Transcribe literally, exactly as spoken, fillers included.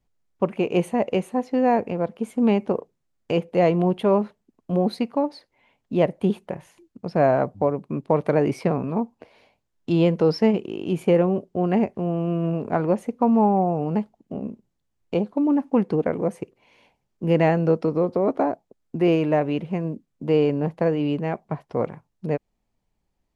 porque esa, esa ciudad, en Barquisimeto, este, hay muchos músicos y artistas, o sea, por, por tradición, ¿no? Y entonces hicieron una, un, algo así como una, un- es como una escultura, algo así, grandotototota de la Virgen de Nuestra Divina Pastora.